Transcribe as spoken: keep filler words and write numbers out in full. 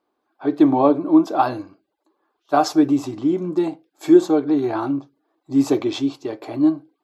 heute Morgen uns allen, dass wir diese liebende, fürsorgliche Hand in dieser Geschichte erkennen